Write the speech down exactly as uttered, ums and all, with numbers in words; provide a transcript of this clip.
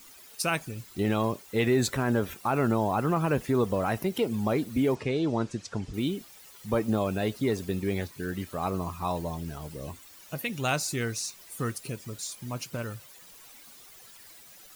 Exactly. You know, it is kind of, I don't know. I don't know how to feel about it. I think it might be okay once it's complete. But no, Nike has been doing us dirty for I don't know how long now, bro. I think last year's first kit looks much better.